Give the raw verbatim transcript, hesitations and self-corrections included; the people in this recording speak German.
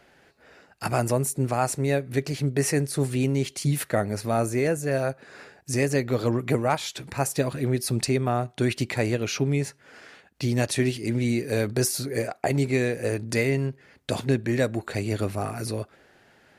Aber ansonsten war es mir wirklich ein bisschen zu wenig Tiefgang. Es war sehr, sehr, sehr, sehr gerusht. Passt ja auch irgendwie zum Thema durch die Karriere Schummis, die natürlich irgendwie äh, bis äh, einige äh, Dellen doch eine Bilderbuchkarriere war. Also